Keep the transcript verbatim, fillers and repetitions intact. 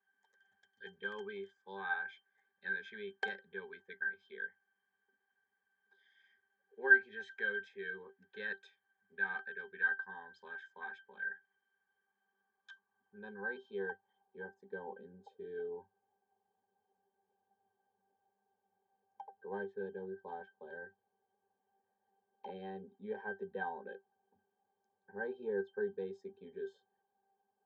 Adobe Flash, and there should be a Get Adobe thing right here. Or you could just go to get.adobe.com slash flash player. And then right here, you have to go into, go right to the Adobe Flash Player, and you have to download it. Right here, it's pretty basic. You just